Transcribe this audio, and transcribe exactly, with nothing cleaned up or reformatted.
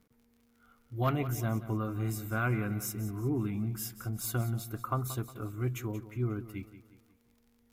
One example of his variance in rulings concerns the concept of ritual purity.